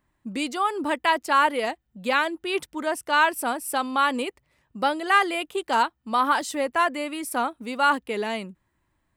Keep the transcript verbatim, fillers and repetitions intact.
बिजोन भट्टाचार्य ज्ञानपीठ पुरस्कारसँ सम्मानित, बंगला लेखिका महाश्वेता देवीसँ विवाह कयलनि।